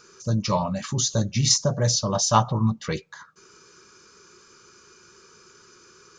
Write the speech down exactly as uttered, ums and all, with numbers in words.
stagione fu stagista presso la Saturn Trek.